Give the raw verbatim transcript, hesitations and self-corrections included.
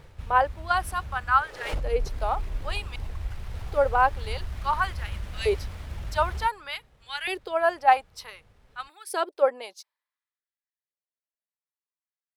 मालपुआ सब बनाओल जाइत अछि तऽ ओहिमे तोड़बाक लेल कहल जाइत अछि। चौड़चनमे मड़ड़ि तोड़ल जाइत छै, हमहूँ सब तोड़ने छी।